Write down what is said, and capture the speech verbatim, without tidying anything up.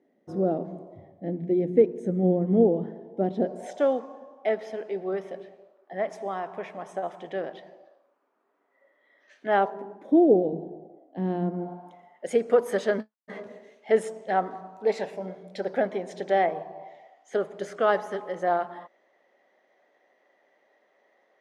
as well, and the effects are more and more, but it's still absolutely worth it, and that's why I push myself to do it. Now, Paul, um, as he puts it in his um, letter from to the Corinthians today, sort of describes it as our